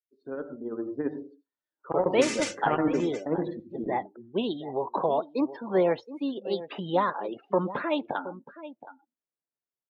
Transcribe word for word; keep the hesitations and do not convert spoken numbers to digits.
certainly resist. The basic idea is that we will call into their C A P I from Python.